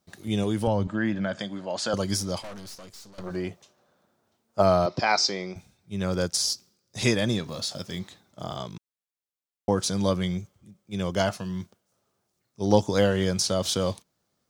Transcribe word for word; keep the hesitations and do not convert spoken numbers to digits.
you know, we've all agreed, and I think we've all said, like, this is the hardest, like, celebrity uh, passing, you know, that's hit any of us, I think. Um, sports and loving, you know, a guy from the local area and stuff. So